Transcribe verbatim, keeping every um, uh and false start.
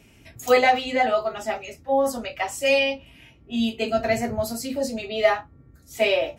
Fue la vida, luego conocí a mi esposo, me casé y tengo tres hermosos hijos y mi vida se